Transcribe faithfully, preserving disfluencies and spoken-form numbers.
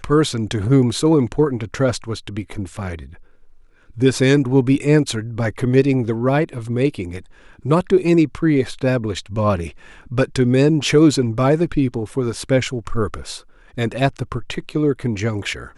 person to whom so important a trust was to be confided. This end will be answered by committing the right of making it, not to any pre-established body, but to men chosen by the people for the special purpose, and at the particular conjuncture.